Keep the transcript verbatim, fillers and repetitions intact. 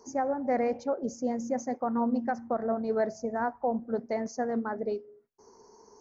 Licenciado en Derecho y Ciencias Económicas por la Universidad Complutense de Madrid.